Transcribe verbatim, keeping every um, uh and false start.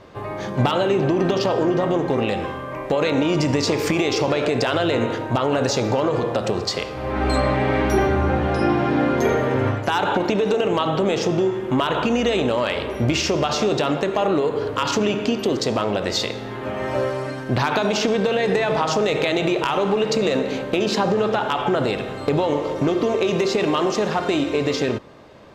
বাঙালির দুর্দশা অনুধাবন করলেন, পরে নিজ দেশে ফিরে সবাইকে জানালেন বাংলাদেশে গণহত্যা চলছে। তার প্রতিবেদনের মাধ্যমে শুধু মার্কিনিরাই নয়, বিশ্ববাসীও জানতে পারল আসলে কি চলছে বাংলাদেশে। ঢাকা বিশ্ববিদ্যালয়ে দেয়া ভাষণে কেনেডি আরও বলেছিলেন, এই স্বাধীনতা আপনাদের এবং নতুন এই দেশের মানুষের হাতেই এই দেশের